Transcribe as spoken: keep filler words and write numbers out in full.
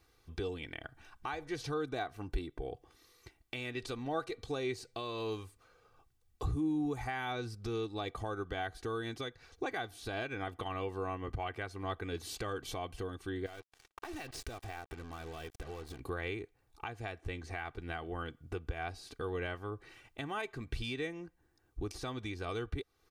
billionaire. I've just heard that from people. And it's a marketplace of who has the like harder backstory. And it's like, like I've said, and I've gone over on my podcast, I'm not going to start sob storying for you guys. I've had stuff happen in my life that wasn't great. I've had things happen that weren't the best or whatever. Am I competing with some of these other people?